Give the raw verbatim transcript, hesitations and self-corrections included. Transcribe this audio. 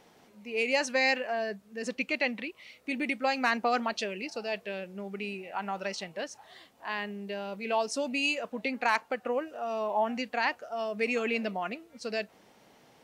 The areas where uh, there's a ticket entry, we'll be deploying manpower much early so that uh, nobody unauthorized enters. And uh, we'll also be uh, putting track patrol uh, on the track uh, very early in the morning so that